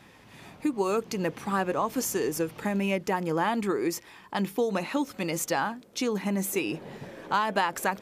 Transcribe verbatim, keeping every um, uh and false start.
who worked in the private offices of Premier Daniel Andrews and former Health Minister Jill Hennessy. I BAC's